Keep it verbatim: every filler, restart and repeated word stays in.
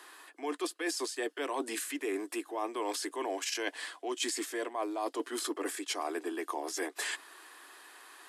Molto spesso si è però diffidenti quando non si conosce o ci si ferma al lato più superficiale delle cose.